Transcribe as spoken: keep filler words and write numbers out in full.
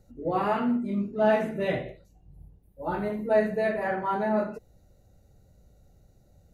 one implies that one implies that এর মানে হচ্ছে